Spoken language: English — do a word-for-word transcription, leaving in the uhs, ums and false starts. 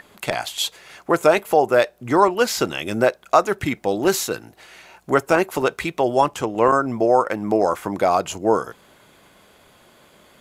podcasts. We're thankful that you're listening and that other people listen. We're thankful that people want to learn more and more from God's Word.